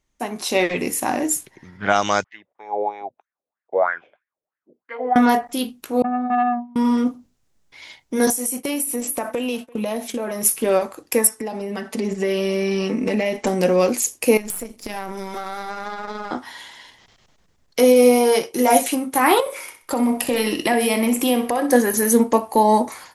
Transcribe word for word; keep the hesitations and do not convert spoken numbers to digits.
tan chévere, ¿sabes? Drama tipo, ¿cuál? Drama tipo, mm, no sé si te viste esta película de Florence Pugh, que es la misma actriz de, de la de Thunderbolts, que se llama eh, Life in Time, como que la vida en el tiempo, entonces es un poco